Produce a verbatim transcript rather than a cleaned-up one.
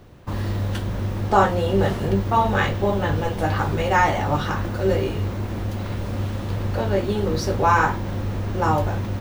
ตอนนี้เหมือนเป้าหมายพวกนั้นมันจะทำไม่ได้แล้วอะค่ะก็เลยก็เลยยิ่งรู้สึกว่าเราแบบ